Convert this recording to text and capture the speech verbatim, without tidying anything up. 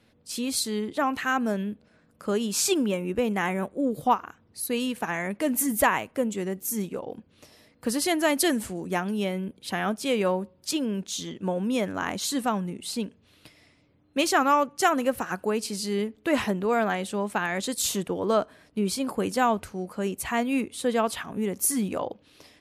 其实让他们可以幸免于被男人物化，所以反而更自在，更觉得自由。可是现在政府扬言想要借由禁止蒙面来释放女性，没想到这样的一个法规其实对很多人来说反而是褫夺了女性回教徒可以参与社交场域的自由。